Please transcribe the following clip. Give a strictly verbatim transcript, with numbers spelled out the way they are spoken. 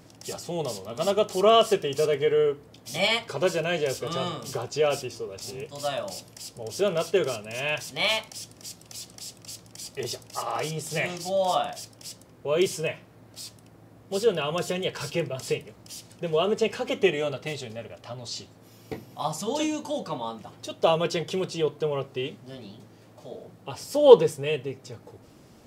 いやそうなの、なかなか撮らせていただける方じゃないじゃないですか、ちゃんとガチアーティストだし。本当だよ、まあ、お世話になってるからね。ね、よいしょ。ああいいっすね。すごい。わいいっすね。もちろんねアマちゃんにはかけませんよ。でもアマちゃんにかけてるようなテンションになるから楽しい。あ、そういう効果もあんだ。ちょっとアマちゃん気持ち寄ってもらっていい？何？こう？あ、そうですね。でじゃあこう。